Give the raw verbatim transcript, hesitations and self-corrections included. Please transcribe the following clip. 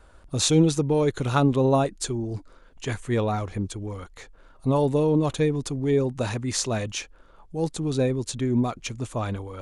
As soon as the boy could handle a light tool, Geoffrey allowed him to work, and although not able to wield the heavy sledge, Walter was able to do much of the finer work.